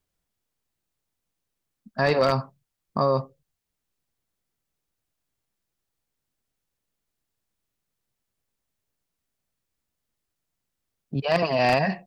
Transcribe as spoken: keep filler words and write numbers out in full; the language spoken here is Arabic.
ايوه اه. اه. ياه.